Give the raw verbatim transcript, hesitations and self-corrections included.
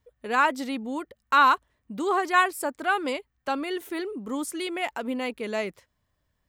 राज reboot आ दू हजार सत्रह मे तमिल फिल्म ब्रूस ली मे अभिनय कयलथि।